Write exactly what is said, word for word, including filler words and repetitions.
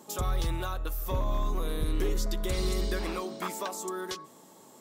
Trying not to fall in. Bitch, the gang ain't ducking no beef, I swear to